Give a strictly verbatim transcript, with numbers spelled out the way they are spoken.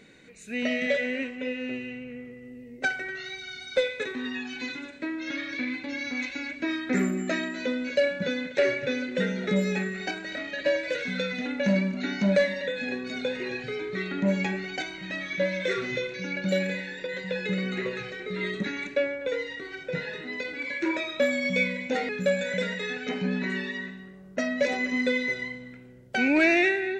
Shri When